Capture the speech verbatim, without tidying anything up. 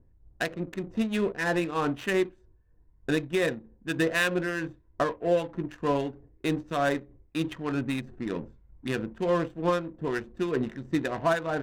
I can continue adding on shapes. And again, the diameters are all controlled inside each one of these fields. We have the torus one, torus two, and you can see they're highlighted